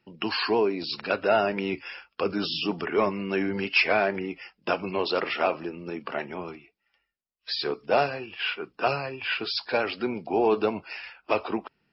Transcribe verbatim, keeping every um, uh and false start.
душой с годами под иззубренною мечами, давно заржавленной броней. Все дальше, дальше с каждым годом вокруг